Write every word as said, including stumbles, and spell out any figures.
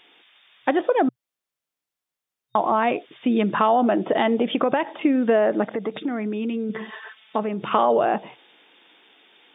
I just want to how I see empowerment, and if you go back to the like the dictionary meaning of empower,